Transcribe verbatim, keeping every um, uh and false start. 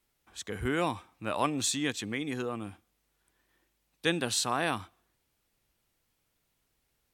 skal høre, hvad ånden siger til menighederne. Den, der sejrer,